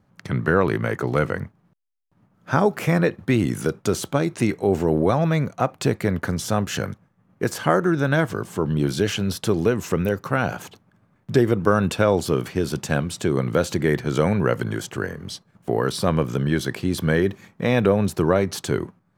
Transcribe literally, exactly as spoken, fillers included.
can barely make a living. How can it be that despite the overwhelming uptick in consumption, it's harder than ever for musicians to live from their craft? David Byrne tells of his attempts to investigate his own revenue streams for some of the music he's made and owns the rights to.